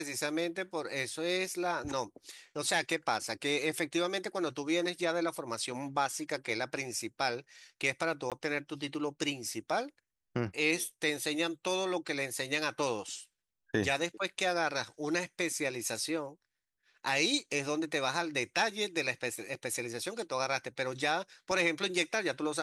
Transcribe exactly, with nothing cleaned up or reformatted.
Precisamente por eso es la, no, o sea, ¿qué pasa? Que efectivamente cuando tú vienes ya de la formación básica, que es la principal, que es para tú obtener tu título principal, Mm, es, te enseñan todo lo que le enseñan a todos. sí, Ya después que agarras una especialización, ahí es donde te vas al detalle de la espe- especialización que tú agarraste. Pero ya, por ejemplo, inyectar, ya tú lo